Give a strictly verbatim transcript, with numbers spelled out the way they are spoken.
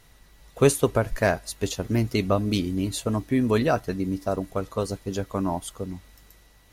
Questo perché, specialmente i bambini, sono più invogliati ad imitare un qualcosa che già conoscono.